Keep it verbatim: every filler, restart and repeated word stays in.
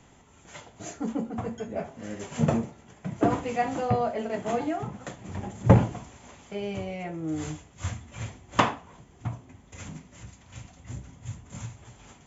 Ya, estamos picando el repollo. Eh,